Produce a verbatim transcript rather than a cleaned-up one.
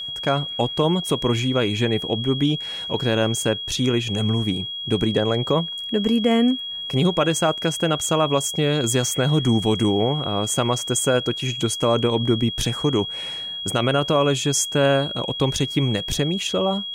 O tom, co prožívají ženy v období, o kterém se příliš nemluví. Dobrý den, Lenko. Dobrý den. Knihu Padesátka jste napsala vlastně z jasného důvodu. Sama jste se totiž dostala do období přechodu. Znamená to ale, že jste o tom předtím nepřemýšlela?